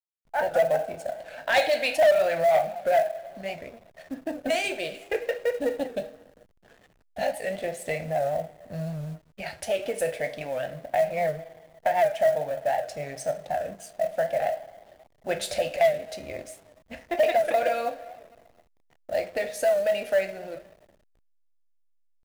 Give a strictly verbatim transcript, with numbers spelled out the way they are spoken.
I double pizza. I could be totally wrong, but maybe. Maybe. That's interesting, though. Mm. Yeah, take is a tricky one. I hear I have trouble with that, too, sometimes. I forget which take I need to use. Take a photo. Like, there's so many phrases with